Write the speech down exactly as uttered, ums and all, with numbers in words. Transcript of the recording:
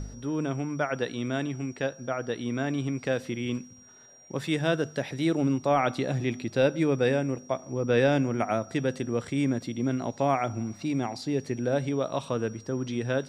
دونهم بعد إيمانهم بعد إيمانهم كافرين. وفي هذا التحذير من طاعة أهل الكتاب وبيان وبيان العاقبة الوخيمة لمن أطاعهم في معصية الله وأخذ بتوجيهات